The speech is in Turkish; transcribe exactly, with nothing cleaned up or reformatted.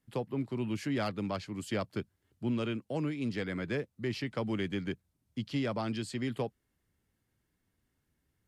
toplum kuruluşu yardım başvurusu yaptı. Bunların onu incelemede, beşi kabul edildi. İki yabancı sivil toplum